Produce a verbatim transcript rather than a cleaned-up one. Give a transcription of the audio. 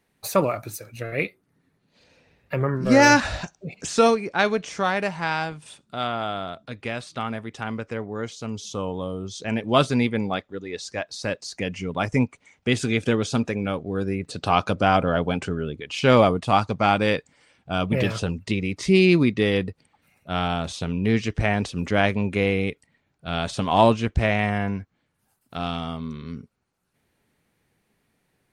solo episodes, right? I remember. Yeah. So I would try to have uh, a guest on every time, but there were some solos, and it wasn't even like really a set schedule. I think basically if there was something noteworthy to talk about, or I went to a really good show, I would talk about it. Uh, we yeah. did some D D T. We did uh, some New Japan, some Dragon Gate, uh, some All Japan. Um,